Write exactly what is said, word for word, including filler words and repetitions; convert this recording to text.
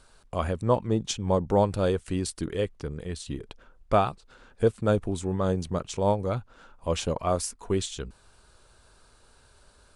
I have not mentioned my Bronte affairs to Acton as yet, but if Naples remains much longer, I shall ask the question.